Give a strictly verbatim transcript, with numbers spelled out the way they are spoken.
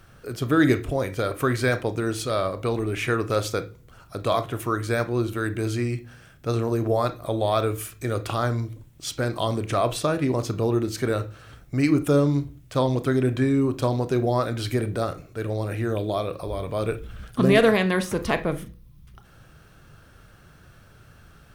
It's a very good point. Uh, for example, there's a builder that shared with us that a doctor, for example, is very busy, doesn't really want a lot of you know time spent on the job site. He wants a builder that's going to meet with them, tell them what they're going to do, tell them what they want, and just get it done. They don't want to hear a lot of, a lot about it. On then, the other hand, there's the type of